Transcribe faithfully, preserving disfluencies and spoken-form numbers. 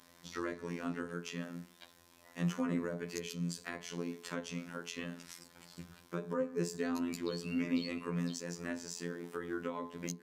directly under her chin, and twenty repetitions actually touching her chin. But break this down into as many increments as necessary for your dog to be